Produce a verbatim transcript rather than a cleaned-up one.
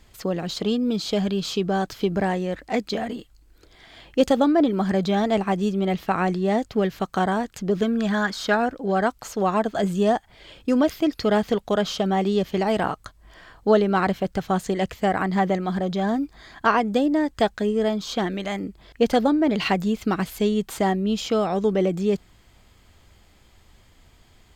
والعشرين من شهر شباط فبراير الجاري. يتضمن المهرجان العديد من الفعاليات والفقرات بضمنها شعر ورقص وعرض أزياء يمثل تراث القرى الشمالية في العراق. ولمعرفة تفاصيل أكثر عن هذا المهرجان أعدينا تقريرا شاملا يتضمن الحديث مع السيد سام ميشو عضو بلدية